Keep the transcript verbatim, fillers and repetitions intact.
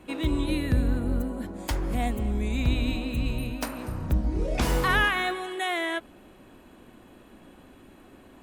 Even you and me, I will never